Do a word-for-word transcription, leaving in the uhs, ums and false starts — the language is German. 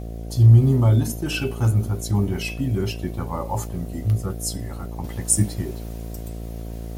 Die minimalistische Präsentation der Spiele steht dabei oft im Gegensatz zu ihrer Komplexität.